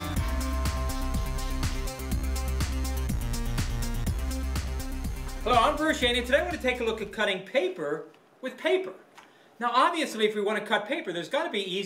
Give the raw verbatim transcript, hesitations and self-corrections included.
Hello, I'm Bruce Shaney, and today I'm going to take a look at cutting paper with paper. Now obviously if we want to cut paper, there's got to be easy